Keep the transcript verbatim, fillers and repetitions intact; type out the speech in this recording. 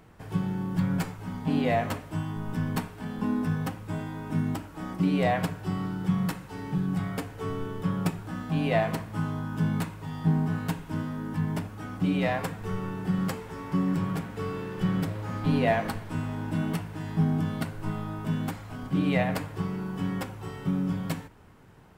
Diam. Diam. Diam. Diam. Diam. Diam.